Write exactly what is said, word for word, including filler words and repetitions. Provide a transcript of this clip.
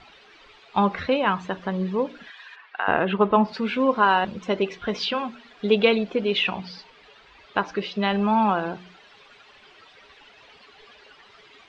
ancrée à un certain niveau. Euh, je repense toujours à cette expression, l'égalité des chances. Parce que finalement, euh,